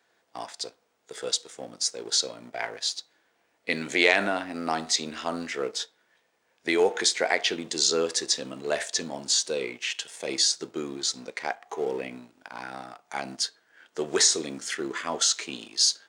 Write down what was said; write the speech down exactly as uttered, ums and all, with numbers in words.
after the first performance. They were so embarrassed. In Vienna in nineteen hundred, the orchestra actually deserted him and left him on stage to face the boos and the catcalling uh, and the whistling through house keys